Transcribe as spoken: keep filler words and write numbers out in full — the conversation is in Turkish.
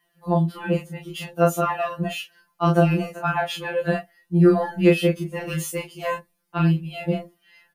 kontrol etmek için tasarlanmış adalet araçlarını yoğun bir şekilde destekleyen I B M'in